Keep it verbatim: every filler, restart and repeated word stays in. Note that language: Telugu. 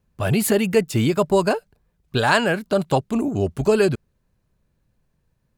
పని సరిగ్గా చెయ్యకపోగా ప్లానర్ తన తప్పును ఒప్పుకోలేదు.